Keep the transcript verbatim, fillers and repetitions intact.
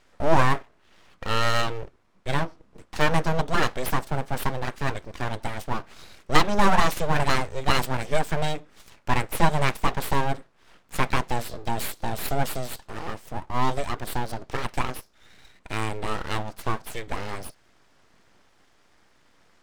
Or, um, you know, comment on the blog, B S F two four seven dot com, you can comment there as well. Let me know what else you, want to, you guys want to hear from me, but until the next episode, check out those, those, those sources uh, for all the episodes of the podcast, and uh, I will talk to you guys